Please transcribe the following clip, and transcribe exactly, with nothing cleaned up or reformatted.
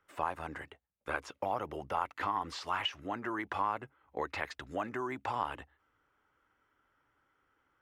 five hundred. That's audible.com slash WonderyPod or text WonderyPod